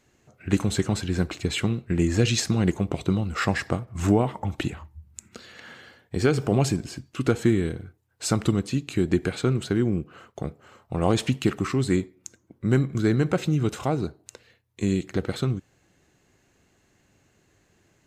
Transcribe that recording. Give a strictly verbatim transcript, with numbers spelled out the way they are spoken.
les conséquences et les implications, les agissements et les comportements ne changent pas, voire empirent. Et ça, pour moi, c'est, c'est tout à fait euh, symptomatique des personnes, vous savez, où quand on leur explique quelque chose et même vous avez même pas fini votre phrase et que la personne vous